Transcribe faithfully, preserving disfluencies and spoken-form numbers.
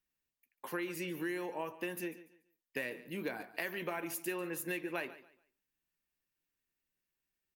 crazy, real, authentic, that you got everybody stealing this nigga. Like,